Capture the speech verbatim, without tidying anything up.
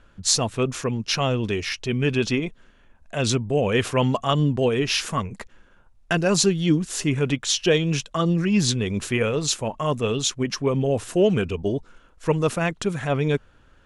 suffered from childish timidity, as a boy from unboyish funk, and as a youth he had exchanged unreasoning fears for others which were more formidable from the fact of having a